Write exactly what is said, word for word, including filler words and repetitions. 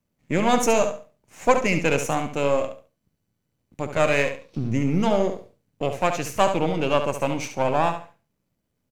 E o nuanță foarte interesantă pe care, din nou, o face statul român, de data asta nu școala,